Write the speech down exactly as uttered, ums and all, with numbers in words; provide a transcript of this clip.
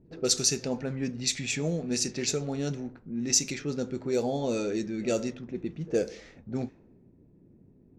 Parce que c'était en plein milieu de discussion, mais c'était le seul moyen de vous laisser quelque chose d'un peu cohérent, heu, et de garder toutes les pépites, donc